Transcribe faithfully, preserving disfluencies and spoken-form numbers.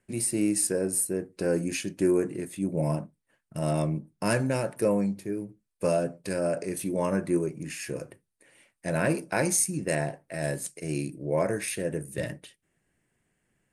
C D C says that uh, you should do it if you want. Um, I'm not going to, but uh, if you want to do it, you should. And I, I see that as a watershed event